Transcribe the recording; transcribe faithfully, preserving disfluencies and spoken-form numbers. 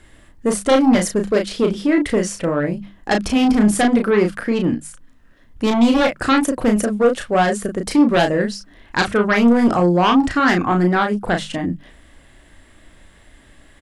The steadiness with which he adhered to his story obtained him some degree of credence, the immediate consequence of which was that the two brothers, after wrangling a long time on the naughty question,